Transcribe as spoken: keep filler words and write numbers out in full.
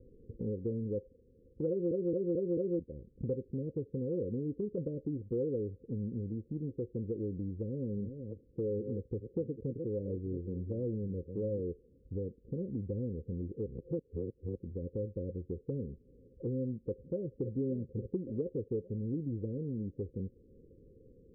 of doing what, whatever, whatever, whatever, whatever, but it's not just an error. I mean, you think about these boilers and you know, these heating systems that were designed for you know, specific temperatures and volume of flow that can't be done with some of these ordinary exactly as Bob was just saying. And the cost of doing complete retrofits and redesigning these systems